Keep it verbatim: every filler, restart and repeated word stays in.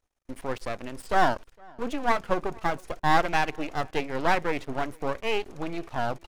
one forty-seven installed. Would you want CocoaPods to automatically update your library to one forty-eight when you call